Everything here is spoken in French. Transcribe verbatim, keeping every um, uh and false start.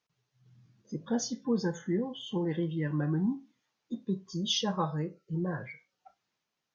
Ses principaux affluents sont les rivières Mamoni, Ipeti, Chararé et Mage.